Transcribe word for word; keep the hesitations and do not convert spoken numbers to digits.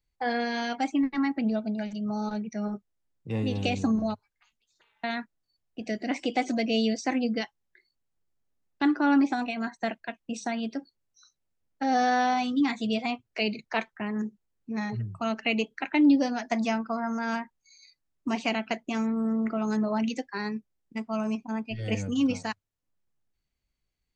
eh, apa sih namanya penjual-penjual di mall gitu. Ya, Jadi ya, kayak ya. semua bisa gitu. Terus kita sebagai user juga kan kalau misalnya kayak Mastercard Visa gitu, eh ini nggak sih biasanya credit card kan. Nah, Hmm. kalau kredit card kan juga nggak terjangkau sama masyarakat yang golongan bawah gitu kan. Nah, kalau misalnya kayak Ya, Kris ya, ini bisa betul.